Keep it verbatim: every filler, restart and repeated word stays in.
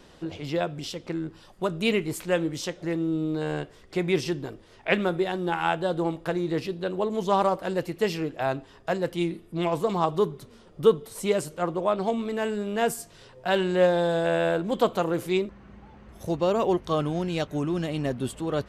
الحجاب بشكل والدين الإسلامي بشكل كبير جدا، علما بأن أعدادهم قليلة جدا، والمظاهرات التي تجري الآن التي معظمها ضد ضد سياسة أردوغان هم من الناس المتطرفين. خبراء القانون يقولون إن الدستور